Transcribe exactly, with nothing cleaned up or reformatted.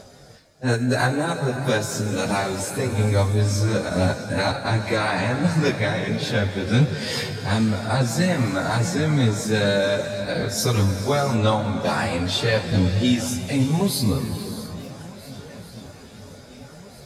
And another person that I was thinking of is uh, a, a guy, another guy in Shepparton, um, Azim. Azim is a, a sort of well-known guy in Shepparton. He's a Muslim.